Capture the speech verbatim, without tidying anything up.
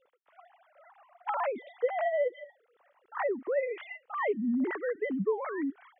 I said, I wish I'd never been born.